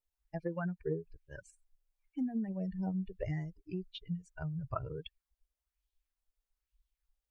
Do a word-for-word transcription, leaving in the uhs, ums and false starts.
Everyone approved of this, and then they went home to bed, each in his own abode.